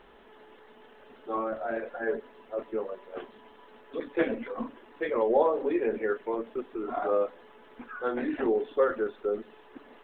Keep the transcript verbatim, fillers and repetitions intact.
So I, I, I feel like that. It's taking, taking a long lead in here, folks. This is uh, unusual start distance.